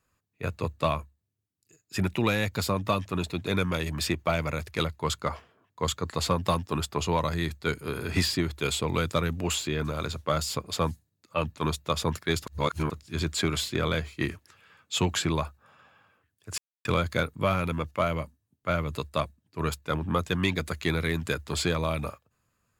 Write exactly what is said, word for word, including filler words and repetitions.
ja tota, sinne tulee ehkä Sant-Antonista nyt enemmän ihmisiä päiväretkellä, koska, koska tota Sant-Antonista on suora hiihty, hissiyhteys ollut, ei tarvitse bussia enää, eli sä pääset Sant-Antonista, Sant-Kristoffelin ja sitten Syrssiin ja Lehkiin suksilla. Et siellä on ehkä vähän enemmän päivä, päivä tota, turisteja, mutta mä en tiedä minkä takia ne rinteet on siellä aina